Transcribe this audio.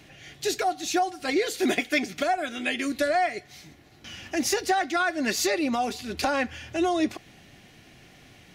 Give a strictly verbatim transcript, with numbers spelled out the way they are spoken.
Just goes to show that they used to make things better than they do today. And since I drive in the city most of the time and only